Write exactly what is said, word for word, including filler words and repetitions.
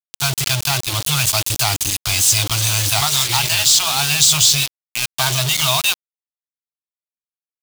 tanti cantanti, ma tu ne hai fatti tanti di pezzi, per dire la verità. Adesso, adesso si parla di Gloria.